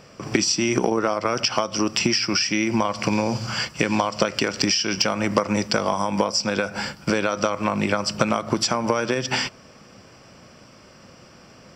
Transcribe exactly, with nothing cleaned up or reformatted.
Որպեսզի օր առաջ Հադրութի, Շուշիի, Մարտունու եւ Մարտակերտի շրջանի բռնի տեղահանվածները վերադառնան իրենց բնակության վայրեր